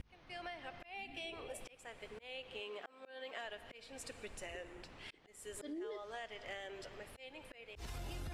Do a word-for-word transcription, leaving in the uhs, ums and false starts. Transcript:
I can feel my heart breaking, mistakes I've been making. I'm running out of patience to pretend. This isn't how I'll let it end. My fading, fading.